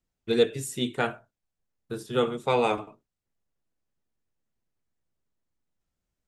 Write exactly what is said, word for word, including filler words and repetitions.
Ele é psica. Não sei se você já ouviu falar.